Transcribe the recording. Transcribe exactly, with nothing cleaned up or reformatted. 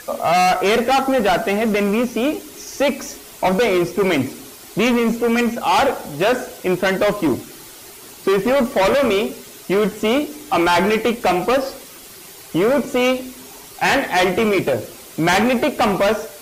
Aircraft में जाते हैं, then we C six of the instruments. These instruments are just in front of you. So if you would follow me, you would see a magnetic compass, you would see an altimeter. Magnetic compass